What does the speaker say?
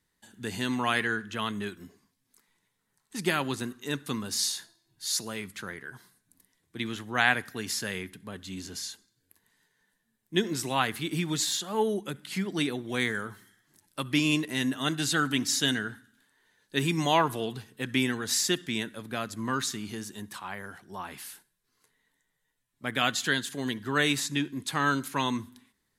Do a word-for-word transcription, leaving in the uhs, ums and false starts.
the hymn writer John Newton. This guy was an infamous slave trader, but he was radically saved by Jesus. Newton's life, he, he was so acutely aware of being an undeserving sinner that he marveled at being a recipient of God's mercy his entire life. By God's transforming grace, Newton turned from